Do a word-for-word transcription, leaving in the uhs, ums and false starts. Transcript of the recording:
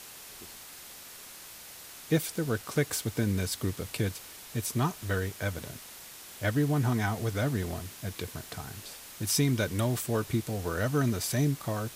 If there were cliques within this group of kids, it's not very evident. Everyone hung out with everyone at different times. It seemed that no four people were ever in the same car